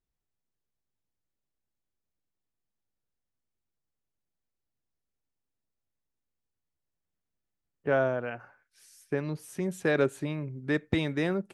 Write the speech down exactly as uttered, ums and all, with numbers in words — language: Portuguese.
Cara, sendo sincero assim, dependendo